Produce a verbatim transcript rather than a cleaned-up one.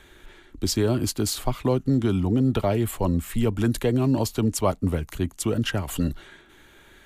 Bisher ist es Fachleuten gelungen, drei von vier Blindgängern aus dem Zweiten Weltkrieg zu entschärfen.